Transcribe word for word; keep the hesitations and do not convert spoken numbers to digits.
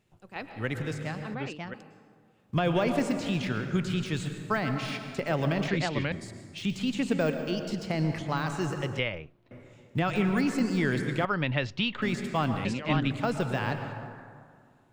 Okay. You ready for this, Kat? I'm ready. Kat? My wife is a teacher who teaches French to elementary Element. students. She teaches about eight to ten classes a day. Now, in recent years, the government has decreased funding, and because of that,